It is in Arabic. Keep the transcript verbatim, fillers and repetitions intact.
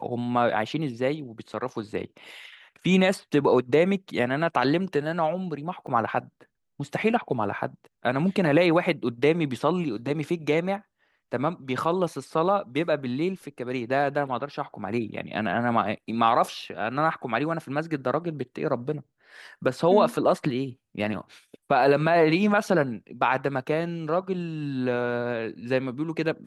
هم عايشين ازاي وبيتصرفوا ازاي. في ناس بتبقى قدامك، يعني انا اتعلمت ان انا عمري ما احكم على حد، مستحيل احكم على حد. انا ممكن الاقي واحد قدامي بيصلي قدامي في الجامع، تمام، بيخلص الصلاة بيبقى بالليل في الكباريه، ده ده ما اقدرش احكم عليه. يعني انا انا ما ما اعرفش ان انا احكم عليه وانا في المسجد، ده راجل بيتقي ربنا، بس هو مم. في الاصل ايه يعني. فلما الاقيه مثلا بعد ما كان راجل، آه، زي ما بيقولوا كده